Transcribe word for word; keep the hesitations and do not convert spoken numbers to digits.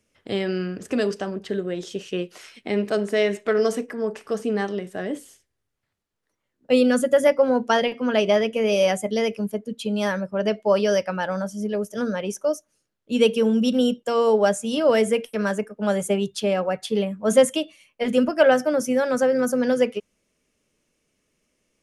Em, es que me gusta mucho el güey, jeje. Entonces, pero no sé cómo qué cocinarle, ¿sabes? Oye, ¿no se te hace como padre como la idea de que de hacerle de que un fettuccine a lo mejor de pollo, de camarón, no sé si le gustan los mariscos, y de que un vinito o así, o es de que más de que como de ceviche, aguachile? O sea, es que el tiempo que lo has conocido, ¿no sabes más o menos de qué